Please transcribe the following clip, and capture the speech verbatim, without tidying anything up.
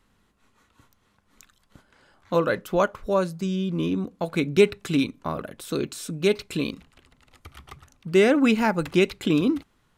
All right, so what was the name? Okay, get clean. All right, so it's get clean. There we have a get clean.